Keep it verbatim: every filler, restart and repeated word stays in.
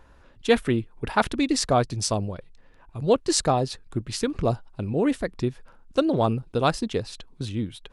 Geoffrey would have to be disguised in some way, and what disguise could be simpler and more effective than the one that I suggest was used?